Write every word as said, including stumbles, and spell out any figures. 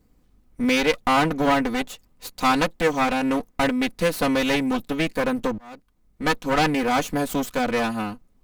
ਮੇਰੇ ਆਂਢ ਗੁਆਂਢ ਵਿੱਚ ਸਥਾਨਕ ਤਿਉਹਾਰਾਂ ਨੂੰ ਅਣਮਿੱਥੇ ਸਮੇਂ ਲਈ ਮੁਲਤਵੀ ਕਰਨ ਤੋਂ ਬਾਅਦ ਮੈਂ ਥੋੜ੍ਹਾ ਨਿਰਾਸ਼ ਮਹਿਸੂਸ ਕਰ ਰਿਹਾ ਹਾਂ।